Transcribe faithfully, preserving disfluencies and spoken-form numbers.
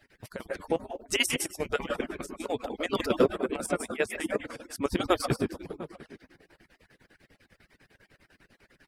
десять секунд, ну, минута, я стою, смотрю на все это.